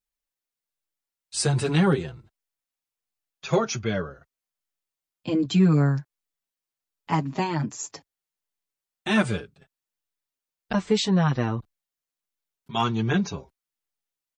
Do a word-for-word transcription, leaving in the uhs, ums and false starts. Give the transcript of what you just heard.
Centenarian. Torchbearer. Endure. Advanced. Avid. Aficionado. Monumental.